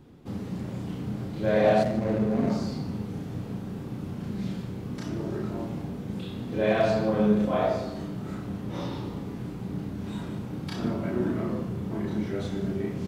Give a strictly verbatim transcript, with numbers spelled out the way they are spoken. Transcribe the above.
Did I ask more than once? Did I ask more than twice? I don't, I don't remember. Why did you ask me the name?